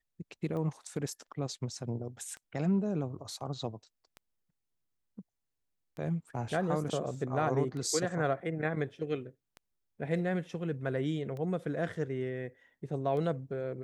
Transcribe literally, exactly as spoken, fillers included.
كتير أوي ناخد فيرست كلاس مثلا، لو بس الكلام ده لو الأسعار ظبطت. فاهم؟ يعني يا فهحاول اسطى أشوف بالله عروض عليك، يكون احنا للسفر. رايحين نعمل شغل، رايحين نعمل شغل بملايين، وهم في الاخر ي... يطلعونا ب...